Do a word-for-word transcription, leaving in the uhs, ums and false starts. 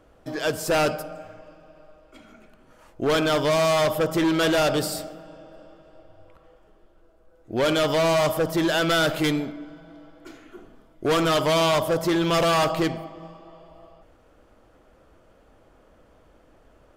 الأجساد ونظافة الملابس ونظافة الأماكن ونظافة المراكب